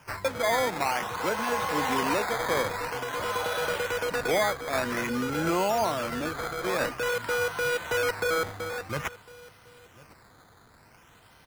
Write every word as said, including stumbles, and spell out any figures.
Oh my goodness, would you look at this? What an enormous fish. Let's